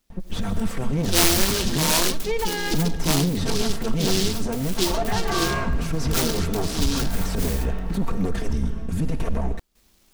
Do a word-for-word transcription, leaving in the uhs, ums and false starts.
Jardin fleuri, Montigny, jardin fleuri, vos amis. Choisir un logement sans frais personnels, tout comme nos crédits. V D K Banque.